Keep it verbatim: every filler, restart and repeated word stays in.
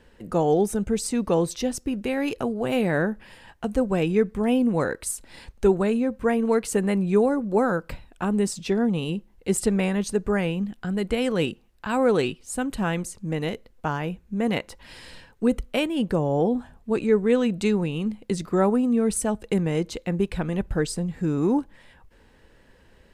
goals and pursue goals, just be very aware of the way your brain works. The way your brain works, and then your work on this journey is to manage the brain on the daily, hourly, sometimes minute by minute. With any goal, what you're really doing is growing your self-image and becoming a person who